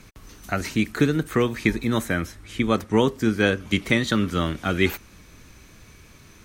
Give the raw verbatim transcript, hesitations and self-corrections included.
As he couldn't prove his innocence, he was brought to the detention zone as if